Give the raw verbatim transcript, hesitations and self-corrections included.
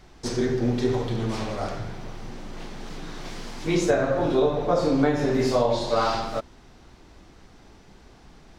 Tre punti e continuiamo a lavorare. Mister, appunto dopo quasi un mese di sosta